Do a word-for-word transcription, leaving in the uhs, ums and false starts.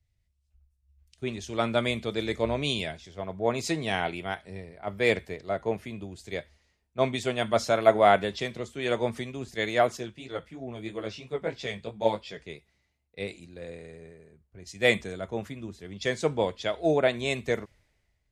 Quindi sull'andamento dell'economia ci sono buoni segnali, ma eh, avverte la Confindustria, non bisogna abbassare la guardia. Il centro studi della Confindustria rialza il P I L a più uno virgola cinque per cento. Boccia, che è il eh, presidente della Confindustria, Vincenzo Boccia, ora niente